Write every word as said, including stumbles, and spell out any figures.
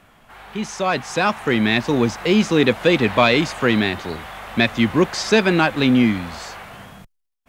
His side South Fremantle was easily defeated by East Fremantle. Matthew Brooks, Seven Nightly News.